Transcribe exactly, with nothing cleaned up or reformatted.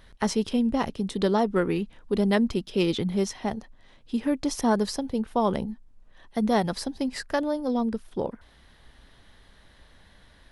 As he came back into the library with an empty cage in his hand, he heard the sound of something falling, and then of something scuttling along the floor.